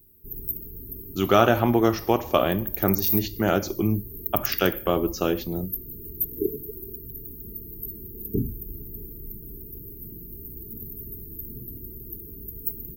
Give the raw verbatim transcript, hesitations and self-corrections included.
Sogar der Hamburger Sportverein kann sich nicht mehr als unabsteigbar bezeichnen.